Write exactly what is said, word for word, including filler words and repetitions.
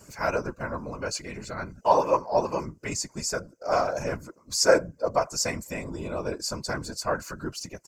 I've had other paranormal investigators on. All of them, all of them basically said, uh, have said about the same thing. You know, that sometimes it's hard for groups to get